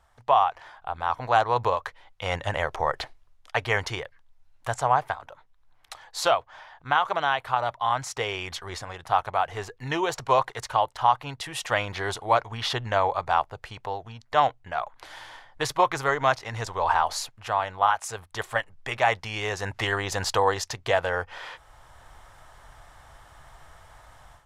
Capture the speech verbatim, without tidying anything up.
bought a Malcolm Gladwell book in an airport. I guarantee it. That's how I found him. So Malcolm and I caught up on stage recently to talk about his newest book. It's called Talking to Strangers, What We Should Know About the People We Don't Know. This book is very much in his wheelhouse, drawing lots of different big ideas and theories and stories together